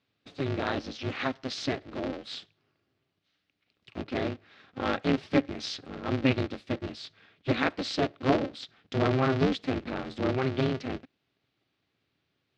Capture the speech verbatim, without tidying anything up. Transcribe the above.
The thing, guys, is you have to set goals. Okay? Uh, in fitness, uh, I'm big into fitness. You have to set goals. Do I want to lose ten pounds? Do I want to gain ten pounds?